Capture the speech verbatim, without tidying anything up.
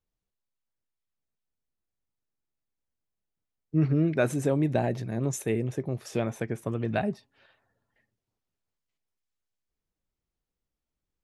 Uhum, às vezes é umidade, né, não sei, não sei como funciona essa questão da umidade.